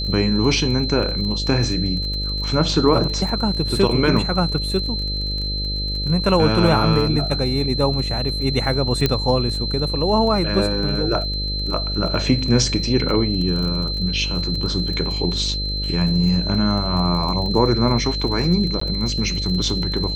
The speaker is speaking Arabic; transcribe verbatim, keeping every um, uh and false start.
مبينلهوش ان انت مستهزئ بيه، وفي نفس الوقت دي حاجه هتبسطه، دي مش حاجه هتبسطه ان انت لو قلت له يا عم ايه اللي انت جاي لي ده ومش عارف ايه، دي حاجه بسيطه خالص وكده، فاللي هو هو هيتبسط من آه جوه. لا لا لا فيك ناس كتير قوي آه، مش هتتبسط بكده خالص. يعني انا على مدار اللي انا شفته بعيني، لا الناس مش بتنبسط بكده